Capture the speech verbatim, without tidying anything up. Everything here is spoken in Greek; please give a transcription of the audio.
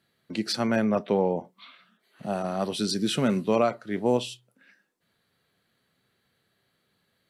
Αγγίξαμε να το, α, να το συζητήσουμε τώρα ακριβώς